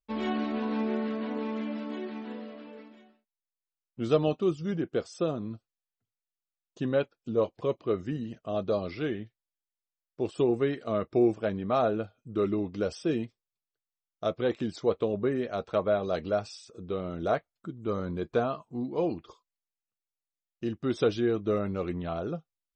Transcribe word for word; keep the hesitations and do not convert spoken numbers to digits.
Nous avons tous vu des personnes qui mettent leur propre vie en danger pour sauver un pauvre animal de l'eau glacée après qu'il soit tombé à travers la glace d'un lac, d'un étang ou autre. Il peut s'agir d'un orignal,